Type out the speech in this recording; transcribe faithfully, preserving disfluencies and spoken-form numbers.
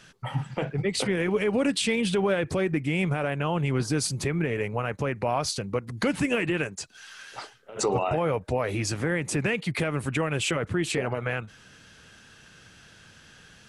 It makes me. It, it would have changed the way I played the game had I known he was this intimidating when I played Boston. But good thing I didn't. That's a but lie. Boy, oh boy, he's a very. Thank you, Kevin, for joining the show. I appreciate yeah. it, my man.